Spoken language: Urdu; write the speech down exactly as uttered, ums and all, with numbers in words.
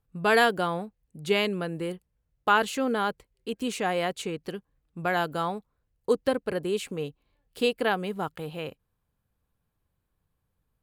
بڑا گاؤں جین مندر پارشوناتھ اتیشایا چھیتر، بڑا گاؤں اتر پردیش میں کھیکرا میں واقع ہے۔